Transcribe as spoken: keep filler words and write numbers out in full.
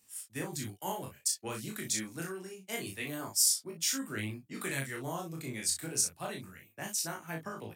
They'll do all of it, while you could do literally anything else. With TruGreen, you could have your lawn looking as good as a putting green. That's not hyperbole.